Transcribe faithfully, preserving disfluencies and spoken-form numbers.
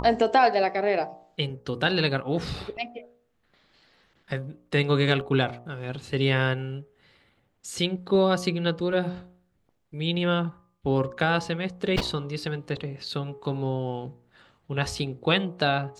En total de la carrera. En total de la carrera. Uf, Tienen que- eh, tengo que calcular. A ver, serían cinco asignaturas mínimas por cada semestre y son diez semestres. Son como unas cincuenta